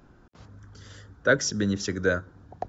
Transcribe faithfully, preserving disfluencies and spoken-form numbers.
так себе не всегда